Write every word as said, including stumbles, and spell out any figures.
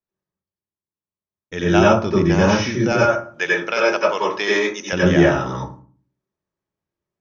È l'atto di nascita del prêt-à-porter italiano.